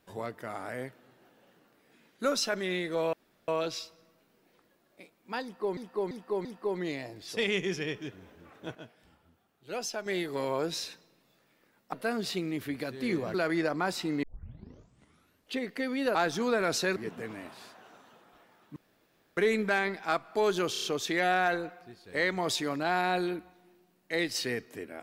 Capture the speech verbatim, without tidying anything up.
acá, ¿eh? Los amigos. Mal, com, com, com, comienzo. Sí, sí. Los amigos tan significativa, sí. La vida más significativa. Che, ¿qué vida ayudan a hacer que tenés? Brindan apoyo social, sí, sí. emocional, etcétera.